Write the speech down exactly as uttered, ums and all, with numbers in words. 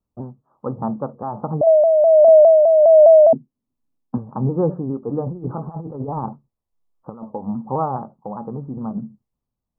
บริหารจัดการทรัพยากรอันนี้ก็คือเป็นเรื่องที่ค่อนข้างที่จะยากสำหรับผมเพราะว่าผมอาจจะไม่ชินมัน